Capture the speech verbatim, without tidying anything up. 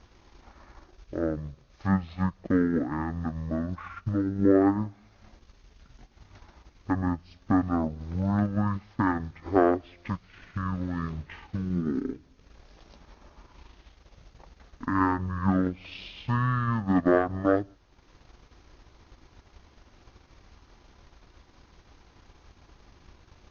um, physical and emotional life. And it's been a really fantastic healing tool. And you'll see that I'm not